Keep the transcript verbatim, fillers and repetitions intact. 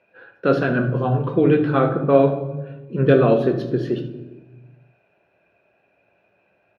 das einen Braunkohletagebau in der Lausitz besichtigt.